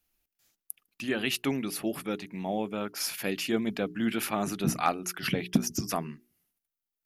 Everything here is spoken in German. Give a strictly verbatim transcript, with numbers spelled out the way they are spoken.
Die Errichtung des hochwertigen Mauerwerks fällt hier mit der Blütephase des Adelsgeschlechtes zusammen.